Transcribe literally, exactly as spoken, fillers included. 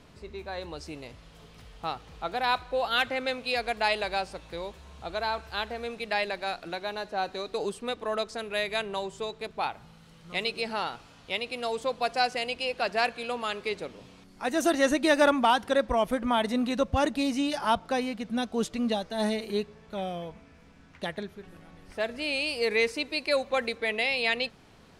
City का ये machine है। हाँ, अगर आपको आठ एम एम की अगर डाई लगा सकते हो, अगर आप आठ एम एम की डाई लगा लगाना चाहते हो तो उसमें प्रोडक्शन रहेगा नौ सौ के पार, यानी कि हाँ यानी कि नौ सौ पचास यानी कि एक हज़ार किलो मान के चलो। अच्छा सर, जैसे कि अगर हम बात करें प्रॉफिट मार्जिन की, तो पर केजी आपका ये कितना कॉस्टिंग जाता है एक कैटल फीड बनाने? सर जी रेसिपी के ऊपर डिपेंड है, यानी